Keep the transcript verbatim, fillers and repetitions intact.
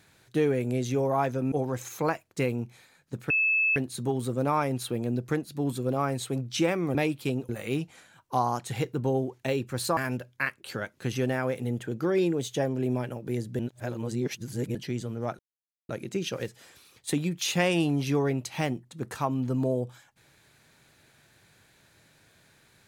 doing is you're either more reflecting the principles of an iron swing, and the principles of an iron swing generally makingly are to hit the ball a precise and accurate, because you're now hitting into a green, which generally might not be as big as the trees on the right, like your tee shot is. So you change your intent to become the more